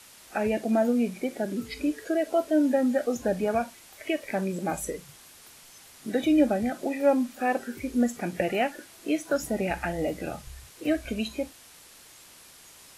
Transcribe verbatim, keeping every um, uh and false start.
A ja pomaluję dwie tabliczki, które potem będę ozdabiała kwiatkami z masy. Do cieniowania używam farb firmy Stamperia. Jest to seria Allegro. I oczywiście